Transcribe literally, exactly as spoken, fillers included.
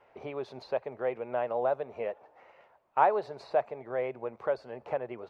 He was in second grade when nine eleven hit. I was in second grade when President Kennedy was